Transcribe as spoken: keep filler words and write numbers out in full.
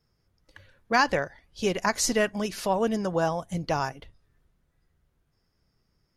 Rather, he had accidentally fallen in the well and died.